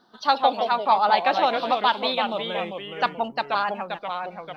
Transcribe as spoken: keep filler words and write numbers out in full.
ชาวกงชาวเกาะอะไรก็ชวนเขามาปาร์ตี้กันหมดเลยจับปงจับปลาแถวนั้น